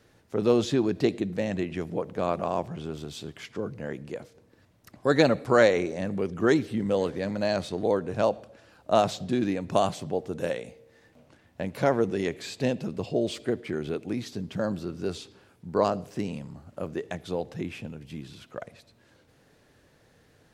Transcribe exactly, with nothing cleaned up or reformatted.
for those who would take advantage of what God offers as this extraordinary gift. We're going to pray, and with great humility, I'm going to ask the Lord to help us do the impossible today and cover the extent of the whole Scriptures, at least in terms of this broad theme of the exaltation of Jesus Christ.